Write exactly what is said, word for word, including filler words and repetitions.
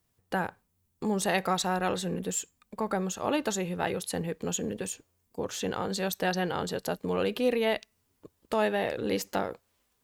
Että mun se eka sairaalasynnytyskokemus oli tosi hyvä just sen hypnosynnytyskurssin ansiosta ja sen ansiosta, että mulla oli kirje, toivelista